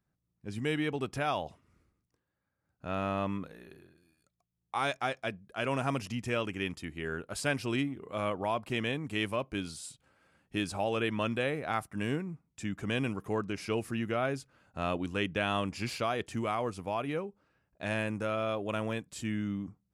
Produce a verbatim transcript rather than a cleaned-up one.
as you may be able to tell. Um, I, I, I, I don't know how much detail to get into here. Essentially, uh, Rob came in, gave up his his holiday Monday afternoon to come in and record this show for you guys. Uh, we laid down just shy of two hours of audio, and uh, when I went to